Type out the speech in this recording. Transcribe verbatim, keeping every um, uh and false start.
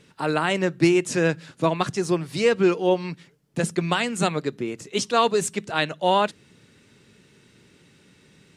alleine bete? Warum macht ihr so einen Wirbel um das gemeinsame Gebet? Ich glaube, es gibt einen Ort,